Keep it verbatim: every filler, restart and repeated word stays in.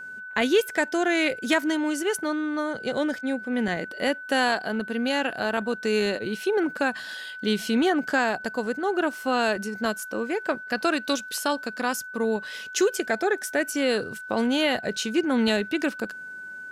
А есть, которые явно ему известны, он, он их не упоминает. Это, например, работы Ефименко или Ефименко, такого этнографа девятнадцатого века, который тоже писал как раз про чути, который, кстати, вполне очевидно, у меня эпиграф как